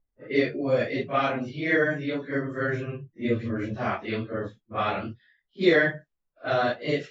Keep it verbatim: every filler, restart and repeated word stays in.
it uh, it bottomed here, the yield curve inversion, the yield conversion top, the yield curve bottom here. Uh, it